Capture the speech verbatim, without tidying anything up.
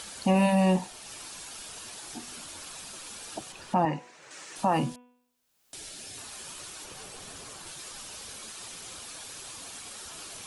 へえ。はい。はい。